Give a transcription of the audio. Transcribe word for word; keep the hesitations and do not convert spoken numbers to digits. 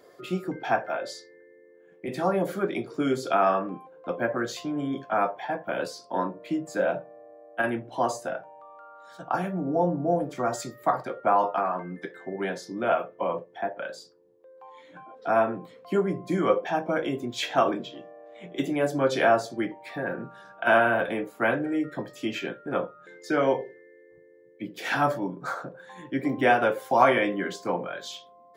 Pico peppers. Italian food includes um, the pepperoncini uh, peppers on pizza and in pasta. I have one more interesting fact about um, the Koreans' love of peppers. Um, here we do a pepper eating challenge, eating as much as we can uh, in friendly competition, you know. So be careful, you can get a fire in your stomach.